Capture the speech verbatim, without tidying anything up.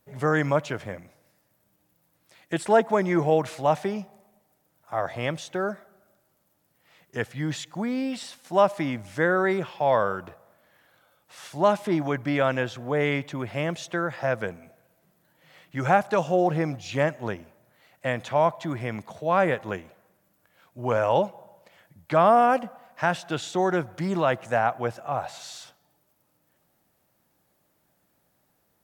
very much of him. It's like when you hold Fluffy, our hamster. If you squeeze Fluffy very hard, Fluffy would be on his way to hamster heaven. You have to hold him gently and talk to him quietly. Well, God has to sort of be like that with us.